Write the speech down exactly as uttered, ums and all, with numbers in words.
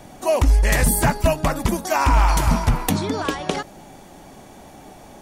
Essa tropa do Cuca.